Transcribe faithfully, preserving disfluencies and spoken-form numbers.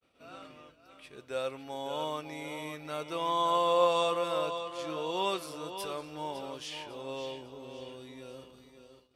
که درمانی ندارد جز تماشایت.